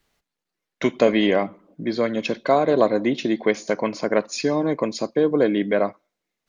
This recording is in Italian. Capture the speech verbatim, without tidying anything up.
Tuttavia, bisogna cercare la radice di questa consacrazione consapevole e libera.